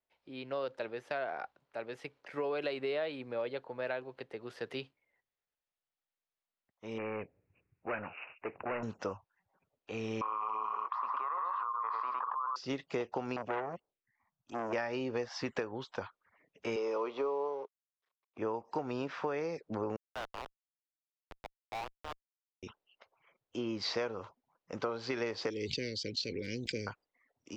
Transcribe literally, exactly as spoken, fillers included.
y no, tal vez, a- tal vez se robe la idea y me vaya a comer algo que te guste a ti. Eh, bueno, te cuento. Eh, si quieres, lo que sí te puedo decir que comí yo y ahí ves si te gusta. Eh, hoy yo, yo comí fue un- y cerdo. Entonces si le, se le echa salsa blanca